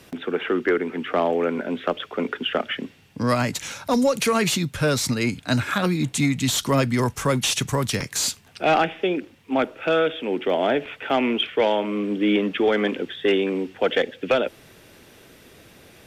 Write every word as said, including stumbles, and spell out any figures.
sort of through building control and, and subsequent construction. Right. And what drives you personally, and how do you describe your approach to projects? Uh, I think my personal drive comes from the enjoyment of seeing projects develop.